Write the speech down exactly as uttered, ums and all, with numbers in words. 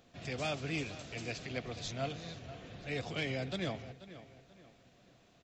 que va a abrir el desfile procesional. Eh, eh, Antonio.